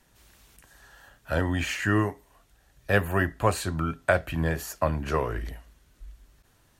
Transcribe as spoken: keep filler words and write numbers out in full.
I wish you every possible happiness and joy.